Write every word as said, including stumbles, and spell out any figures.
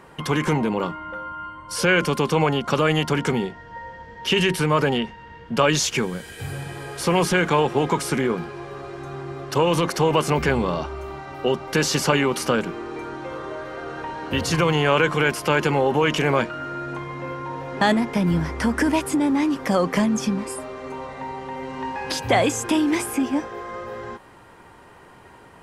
取り組んでもらう。生徒と共に課題に取り組み、期日までに大司教へその成果を報告するように。盗賊討伐の件は追って司祭を伝える。一度にあれこれ伝えても覚えきれまい。あなたには特別な何かを感じます。期待していますよ。